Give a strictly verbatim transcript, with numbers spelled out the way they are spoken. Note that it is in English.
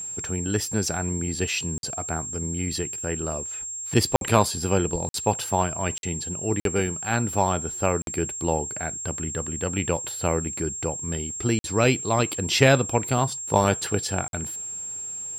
between listeners and musicians about the music they love. This podcast is available on Spotify, iTunes and Audioboom, and via the Thoroughly Good blog at w w w dot thoroughly good dot me. Please rate, like and share the podcast via Twitter and